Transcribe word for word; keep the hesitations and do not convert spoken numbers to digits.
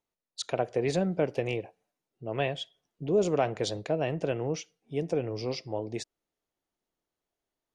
Es caracteritzen per tenir, només, dues branques en cada entrenús i entrenusos molt distants.